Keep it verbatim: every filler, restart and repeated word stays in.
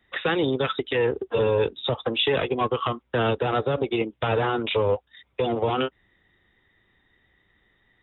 این وقتی که ساخته میشه، اگه ما بخوام در نظر بگیریم بدن رو به عنوان